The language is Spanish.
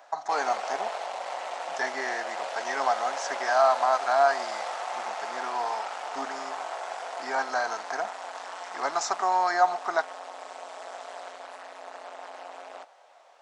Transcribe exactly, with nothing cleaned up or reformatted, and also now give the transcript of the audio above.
campo delantero, ya que mi compañero Manuel se quedaba más atrás y mi compañero Tuni iba en la delantera. Igual nosotros íbamos con las